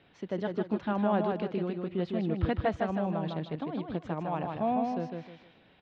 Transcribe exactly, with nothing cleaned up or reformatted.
C'est-à-dire que contrairement à d'autres catégories de population, ils ne prêtent pas serment au maréchal Pétain, ils prêtent serment à la France,